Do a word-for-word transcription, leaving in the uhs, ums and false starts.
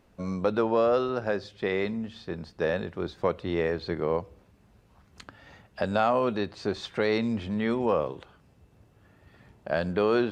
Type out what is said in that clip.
But the world has changed since then. It was forty years ago. And now it's a strange new world. And those